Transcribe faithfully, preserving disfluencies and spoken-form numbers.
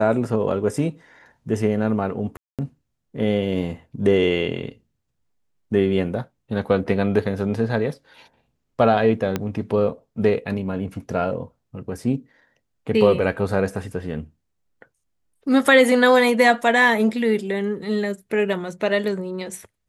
Carlos o algo así, deciden armar un plan eh, de, de vivienda en la cual tengan defensas necesarias para evitar algún tipo de animal infiltrado o algo así que pueda volver Sí, a causar esta situación. me parece una buena idea para incluirlo en, en los programas para los niños.